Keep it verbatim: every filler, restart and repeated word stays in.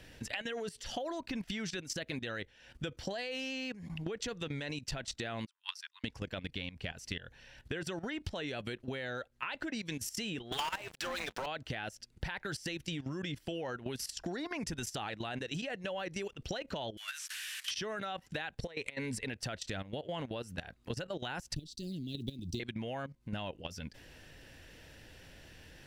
And there was total confusion in the secondary. The play, which of the many touchdowns was it? Let me click on the Gamecast here. There's a replay of it where I could even see live during the broadcast, Packers safety Rudy Ford was screaming to the sideline that he had no idea what the play call was. Sure enough, that play ends in a touchdown. What one was that? Was that the last touchdown? It might have been the David Moore. No, it wasn't.